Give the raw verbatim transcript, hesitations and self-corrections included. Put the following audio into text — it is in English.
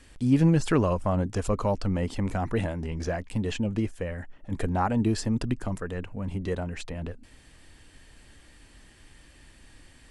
Even Mister Lowe found it difficult to make him comprehend the exact condition of the affair, and could not induce him to be comforted when he did understand it.